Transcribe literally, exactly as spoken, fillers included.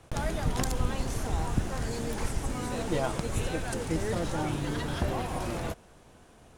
Yeah. They start down here.